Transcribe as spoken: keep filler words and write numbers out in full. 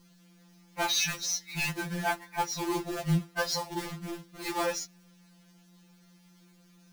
Das Schiffshebewerk hat so oben als auch unten jeweils